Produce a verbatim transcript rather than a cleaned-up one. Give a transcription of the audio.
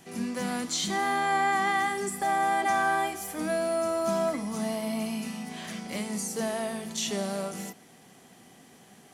The chance that I threw away in search of